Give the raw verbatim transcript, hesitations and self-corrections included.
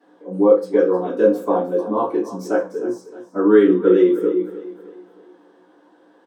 and work together on identifying those markets and sectors, I really believe that